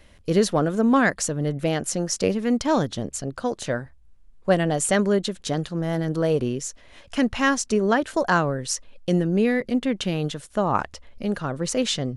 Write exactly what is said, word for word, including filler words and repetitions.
It is one of the marks of an advancing state of intelligence and culture, when an assemblage of gentlemen and ladies can pass delightful hours in the mere interchange of thought in conversation.